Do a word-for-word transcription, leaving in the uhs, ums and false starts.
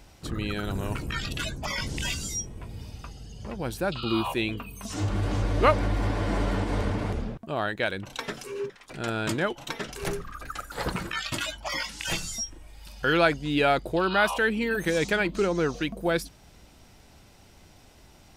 To me, I don't know. What was that blue thing? Whoa! Alright, got it. Uh, nope. Are you like the uh, quartermaster here? Can I, can I put on a request?